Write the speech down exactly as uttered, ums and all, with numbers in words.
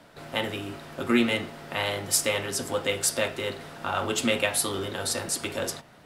and the agreement and the standards of what they expected, uh, which make absolutely no sense, because